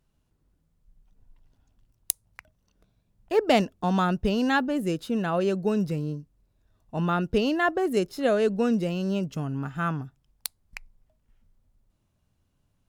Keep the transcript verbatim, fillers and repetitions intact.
Eben Ɔmanpanyin Abedzekyir na ɔyɛ Gonjanyin. Ɔmanpanyin Abedzekyir a ɔyɛ Gonjanyin nye John Mahama.